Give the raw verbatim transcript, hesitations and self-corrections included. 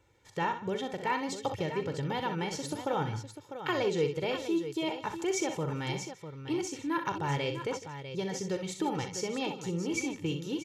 Αυτά μπορείς να τα κάνεις οποιαδήποτε μέρα μέσα στο χρόνο. Αλλά η ζωή τρέχει και αυτές οι αφορμές είναι συχνά απαραίτητες για να συντονιστούμε σε μια κοινή συνθήκη